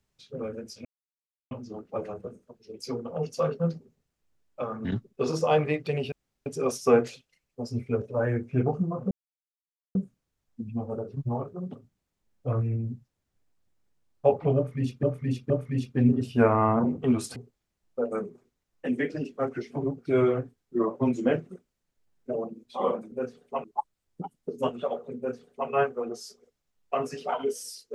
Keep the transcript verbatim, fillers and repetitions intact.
jetzt unsere weitere Konversation aufzeichnet. Ähm, mhm. Das ist ein Weg, den ich jetzt erst seit, ich weiß nicht, vielleicht drei, vier Wochen mache. Ich mache relativ neu. Ähm, hauptberuflich, beruflich, beruflich bin ich ja Industrie. Äh, entwickle ich praktisch Produkte für Konsumenten. Und äh, das mache ich auch komplett online, weil das an sich alles